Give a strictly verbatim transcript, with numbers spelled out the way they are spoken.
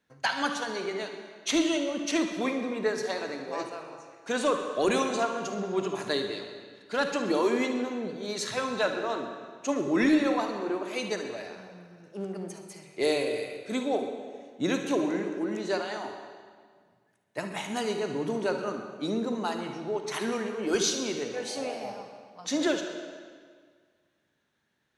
딱 맞추는 얘기냐? 최저임금이 최고임금이 된 사회가 된 거예요. 맞아, 맞아. 그래서 어려운 사람은 정부 보조 받아야 돼요. 그러나 좀 여유 있는 이 사용자들은 좀 올리려고 하는 노력을 해야 되는 거야. 음, 임금 자체를. 예. 그리고 이렇게 올, 올리잖아요. 내가 맨날 얘기한 노동자들은 임금 많이 주고 잘 놀리면 열심히 일해요. 열심히 해요. 맞아. 진짜